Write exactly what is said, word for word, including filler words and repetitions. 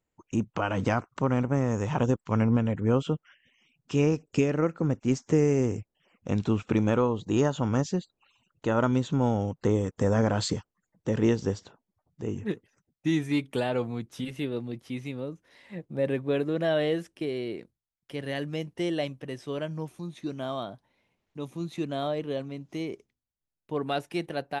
Y para ya ponerme, dejar de ponerme nervioso, ¿qué, qué error cometiste en tus primeros días o meses que ahora mismo te, te da gracia? Te ríes de esto, de ello. Sí, sí, claro, muchísimos, muchísimos. Me recuerdo una vez que, que realmente la impresora no funcionaba, no funcionaba y realmente por más que trataba